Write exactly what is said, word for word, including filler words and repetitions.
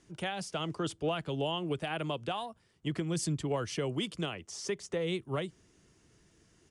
Podcast. I'm Chris Black along with Adam Abdallah. You can listen to our show weeknights, six to eight, right